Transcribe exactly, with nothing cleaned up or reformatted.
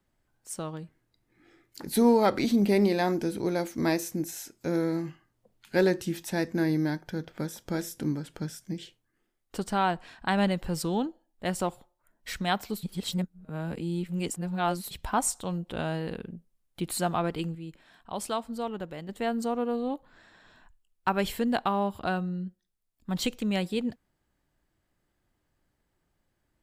Sorry. So habe ich ihn kennengelernt, dass Olaf meistens äh, relativ zeitnah gemerkt hat, was passt und was passt nicht. Total. Einmal in Person, der ist auch schmerzlos, nicht passt und äh, die Zusammenarbeit irgendwie auslaufen soll oder beendet werden soll oder so. Aber ich finde auch, ähm, man schickt ihm ja jeden